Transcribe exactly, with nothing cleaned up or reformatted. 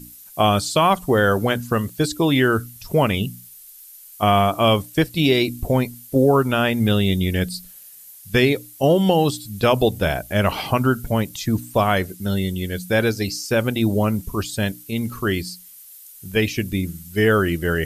Uh, software went from fiscal year twenty uh, of fifty-eight point four nine million units. They almost doubled that at one hundred point two five million units. That is a seventy-one percent increase. They should be very, very